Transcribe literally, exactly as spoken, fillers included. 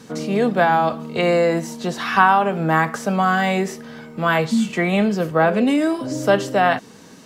to you about is just how to maximize my streams of revenue such that